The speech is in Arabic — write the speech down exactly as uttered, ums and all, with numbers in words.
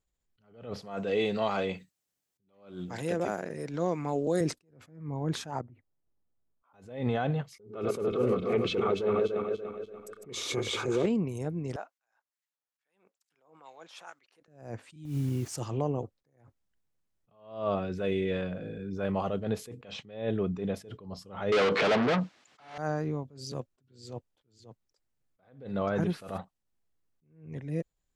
هجرب اسمها، ده ايه نوعها ايه؟ اللي هو فهي الكاتيجوري. بقى اللي هو موال كده، فاهم؟ موال شعبي. حزين يعني، اصل انت لسه بتقول ما بتحبش الحزين يا ابني. مش مش حزيني يا ابني، لا. فاهم؟ اللي هو موال شعبي كده فيه صهللة وبتاع. اه، زي زي مهرجان السكة شمال والدنيا سيركو مسرحية والكلام ده. ايوه بالظبط بالظبط بالظبط. بحب النوادي عارف؟ بصراحة. اللي هي